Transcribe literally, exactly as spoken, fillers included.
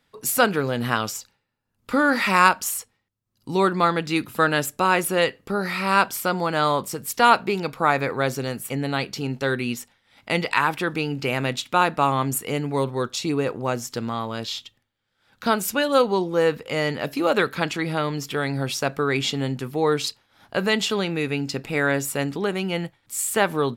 Sunderland House. Perhaps Lord Marmaduke Furness buys it, perhaps someone else. It stopped being a private residence in the nineteen thirties, and after being damaged by bombs in World War Two, it was demolished. Consuelo will live in a few other country homes during her separation and divorce, eventually moving to Paris and living in several